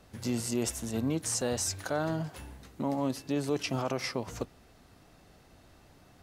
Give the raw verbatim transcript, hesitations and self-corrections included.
Здесь есть Зенит, ЦСКА. Ну, здесь очень хорошо.